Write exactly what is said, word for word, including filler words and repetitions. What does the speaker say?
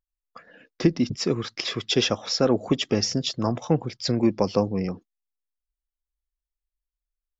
Тэд эцсээ хүртэл шүчээ шавхсаар үхэж байсан ч номхон хүлцэнгүй болоогүй юм.